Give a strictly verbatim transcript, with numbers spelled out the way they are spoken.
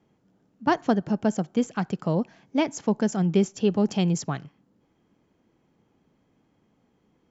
But for the purpose of this article, let's focus on this table tennis one.